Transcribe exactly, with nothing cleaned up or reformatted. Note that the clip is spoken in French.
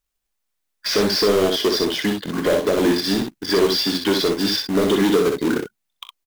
cinq cent soixante-huit boulevard d'Arlésie, zéro six deux cent dix, Mandelieu-dans-la-Poule.